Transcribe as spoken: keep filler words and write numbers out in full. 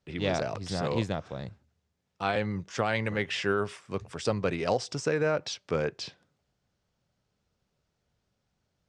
he yeah, was out. He's not, so he's not playing. I'm trying to make sure, look for somebody else to say that, but